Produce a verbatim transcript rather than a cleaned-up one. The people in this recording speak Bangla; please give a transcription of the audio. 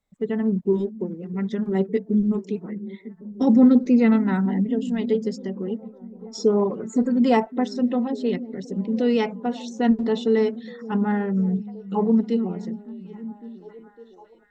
যেন আমি গ্রো করি, আমার যেন লাইফে উন্নতি হয়, অবনতি যেন না হয়, আমি সবসময় এটাই চেষ্টা করি। সো সেটা যদি এক পার্সেন্টও হয় সেই এক পার্সেন্ট, কিন্তু ওই এক পার্সেন্ট আসলে আমার উম, অবনতি হওয়া যায়।